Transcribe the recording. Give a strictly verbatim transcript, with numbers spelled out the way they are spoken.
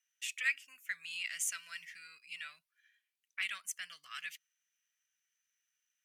striking for me as someone who, you know, I don't spend a lot of